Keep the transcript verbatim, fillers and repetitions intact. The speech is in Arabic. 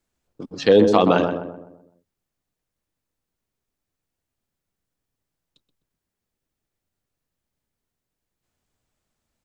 مش هينفع معايا.